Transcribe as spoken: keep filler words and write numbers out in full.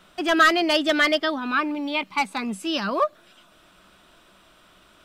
जमाने नई जमाने का हमान में नियर फैशन सी है।